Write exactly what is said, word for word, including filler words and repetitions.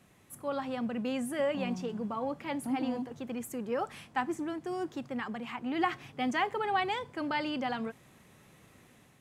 sekolah yang berbeza hmm. yang cikgu bawakan sekali hmm. untuk kita di studio. Tapi sebelum tu kita nak berehat dululah dan jangan ke mana-mana, kembali dalam